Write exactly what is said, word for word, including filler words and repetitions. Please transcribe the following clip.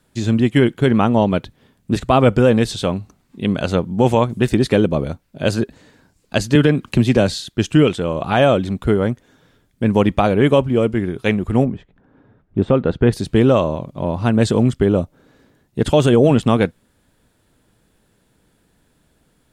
som de har kørt i mange år, om at det skal bare være bedre i næste sæson. Jamen altså, hvorfor? Det er fordi, det skal det bare være. Altså, altså det er jo den, kan man sige, deres bestyrelse og ejere ligesom kører, ikke? Men hvor de bakker det jo ikke op lige i øjeblikket rent økonomisk. De har solgt deres bedste spillere og, og har en masse unge spillere. Jeg tror så ironisk nok, at